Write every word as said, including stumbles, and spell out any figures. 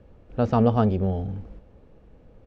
เราซ้อมละครกี่โมง